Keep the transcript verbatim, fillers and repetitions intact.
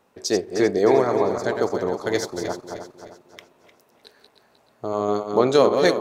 그 내용을 한번 살펴보도록 하겠습니다. 어, 먼저 팩